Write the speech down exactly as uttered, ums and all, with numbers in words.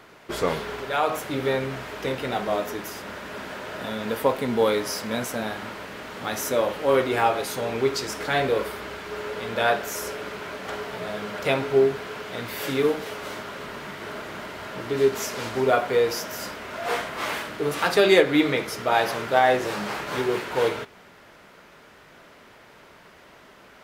song. Without even thinking about it, um, the fucking boys, Mensa and myself, already have a song which is kind of in that um, tempo and feel. We did it in Budapest. It was actually a remix by some guys in Europe called